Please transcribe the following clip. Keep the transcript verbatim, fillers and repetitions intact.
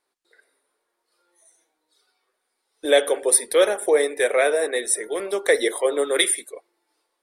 La compositora fue enterrada en el segundo callejón honorífico.